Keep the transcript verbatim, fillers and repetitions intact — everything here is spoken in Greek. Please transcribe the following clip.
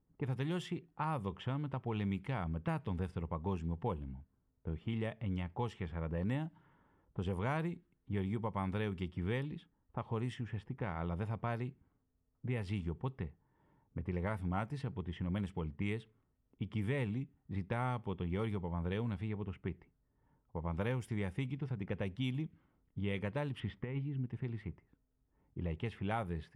και θα τελειώσει άδοξα με τα πολεμικά μετά τον Δεύτερο Παγκόσμιο Πόλεμο. Το χίλια εννιακόσια σαράντα εννέα το ζευγάρι Γεωργίου Παπανδρέου και Κιβέλης θα χωρίσει ουσιαστικά, αλλά δεν θα πάρει διαζύγιο ποτέ. Με τηλεγράφημά της από τις Ηνωμένες Πολιτείες, η Κιβέλη ζητά από τον Γεώργιο Παπανδρέου να φύγει από το σπίτι. Ο Παπανδρέου στη διαθήκη του θα την καταγγείλει για εγκατάλειψη στέγης με τη θέλησή της. Οι λαϊκές φυλάδες